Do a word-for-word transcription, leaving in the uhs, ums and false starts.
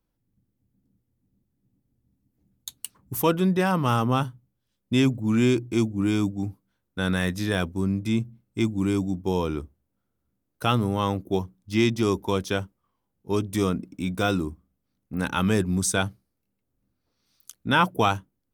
Ụfọdụ ndị a ma ama na-egwuri egwuregwu na Naịjirịa bụ ndị egwuregwu bọọlụ: Kanu Nwankwo, J J Okocha, Odion Ighalo na Ahmed Musa. N'akwa